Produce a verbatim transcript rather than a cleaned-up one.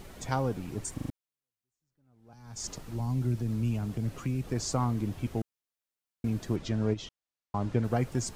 mentality. It's this is going to last longer than me. I'm going to create this song and people listening to it generation. I'm going to write this